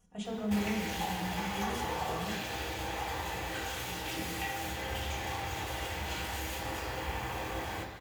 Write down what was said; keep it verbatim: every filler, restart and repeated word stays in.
I shall go marry him.